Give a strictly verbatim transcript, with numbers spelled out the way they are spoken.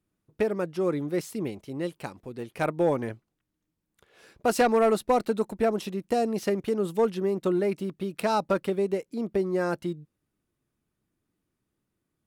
per maggiori investimenti nel campo del carbone. Passiamo ora allo sport ed occupiamoci di tennis. È in pieno svolgimento l'A T P Cup che vede impegnati